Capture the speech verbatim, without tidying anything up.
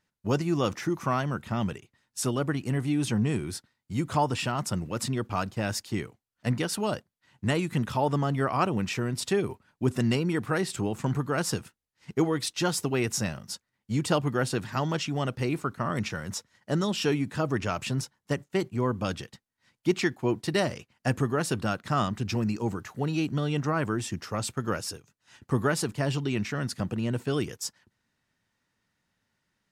Whether you love true crime or comedy, celebrity interviews or news, you call the shots on what's in your podcast queue. And guess what? Now you can call them on your auto insurance too, with the Name Your Price tool from Progressive. It works just the way it sounds. You tell Progressive how much you want to pay for car insurance, and they'll show you coverage options that fit your budget. Get your quote today at Progressive dot com to join the over twenty-eight million drivers who trust Progressive. Progressive Casualty Insurance Company and Affiliates.